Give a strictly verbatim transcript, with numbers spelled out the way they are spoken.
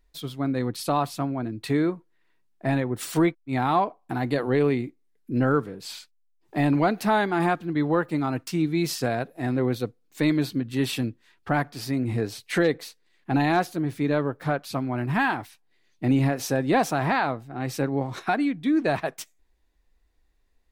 This was when they would saw someone in two, and it would freak me out, and I get really nervous. And one time I happened to be working on a T V set, and there was a famous magician practicing his tricks, and I asked him if he'd ever cut someone in half. And he had said, yes, I have. And I said, well, how do you do that?